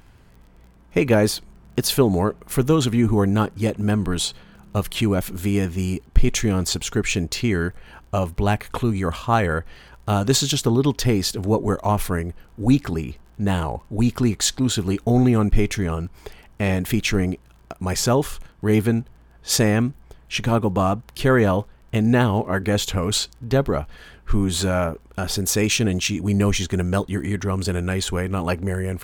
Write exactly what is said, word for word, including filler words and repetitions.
Hey guys, it's Fillmore. For those of you who are not yet members of Q F via the Patreon subscription tier of Black Kluge or higher, uh, this is just a little taste of what we're offering weekly now, weekly exclusively only on Patreon, and featuring myself, Raven, Sam, Chicago Bob, Cariel, and now our guest host, Deborah, who's uh, a sensation, and she we know she's going to melt your eardrums in a nice way, not like Marianne